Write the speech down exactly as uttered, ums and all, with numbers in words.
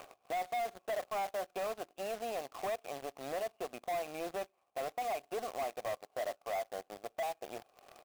Now, as far as the setup process goes, it's easy and quick. In just minutes, you'll be playing music. Now, the thing I didn't like about the setup process is the fact that you